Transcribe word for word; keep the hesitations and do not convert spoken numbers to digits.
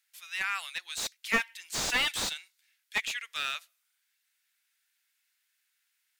for the island. It was Captain Sampson, pictured above,